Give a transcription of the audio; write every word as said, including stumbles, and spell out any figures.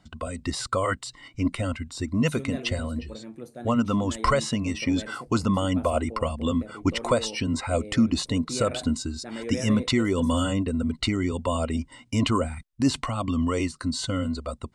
by Descartes encountered significant challenges. One of the most pressing issues was the mind-body problem, which questions how two distinct substances, the immaterial mind and the material body, interact. This problem raised concerns about the